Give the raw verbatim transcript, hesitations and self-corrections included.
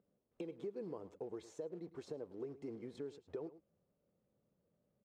In a given month, over seventy percent of LinkedIn users don't